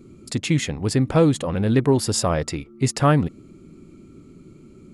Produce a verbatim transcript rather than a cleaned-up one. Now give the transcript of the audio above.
Constitution was imposed on an illiberal society is timely.